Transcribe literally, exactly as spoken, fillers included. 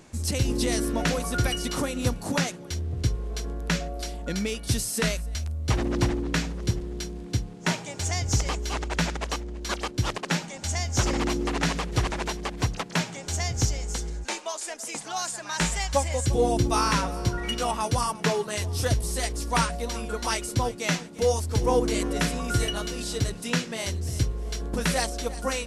Contagious, my voice affects your cranium quick. It makes you sick. Like intention. Like intention. Like intentions. Leave most M Cs lost in my senses. Fuck a four five. You know how I'm rolling. Trip, sex, rockin', leave the mic smoking. Balls corroded, disease and unleashing the demons. Possess your brain.